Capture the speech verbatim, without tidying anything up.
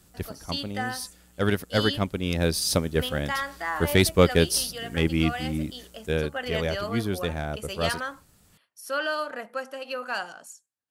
different companies. Every different, every company has something different. For Facebook, it's maybe the, the daily active users they have, but for us, solo respuestas equivocadas.